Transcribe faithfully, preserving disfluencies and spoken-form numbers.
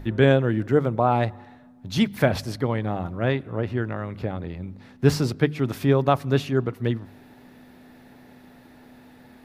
You've been or you've driven by, Jeep Fest is going on, right? Right here in our own county. And this is a picture of the field, not from this year, but maybe